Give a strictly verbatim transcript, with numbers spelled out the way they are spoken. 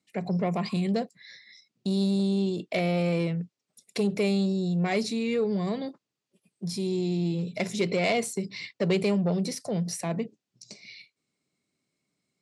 para comprovar renda. E é, quem tem mais de um ano de F G T S também tem um bom desconto, sabe?